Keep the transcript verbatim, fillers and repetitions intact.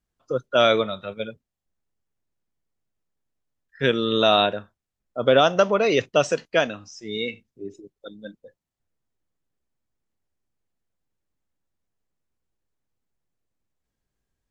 Tú estaba con otra, pero claro. Ah, pero anda por ahí, está cercano. Sí, sí, sí, totalmente.